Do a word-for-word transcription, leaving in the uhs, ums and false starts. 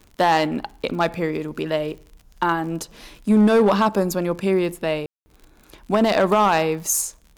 then it, my period will be late. And you know what happens when your period's late. When it arrives,